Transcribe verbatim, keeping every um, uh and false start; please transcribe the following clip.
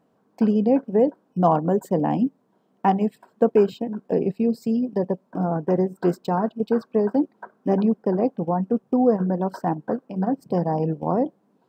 clean it with normal saline, and if the patient, if you see that the, uh, there is discharge which is present, then you collect one to two milliliters of sample in a sterile vial